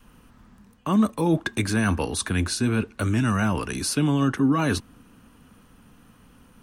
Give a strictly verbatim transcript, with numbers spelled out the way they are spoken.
Unoaked examples can exhibit a minerality similar to Riesling.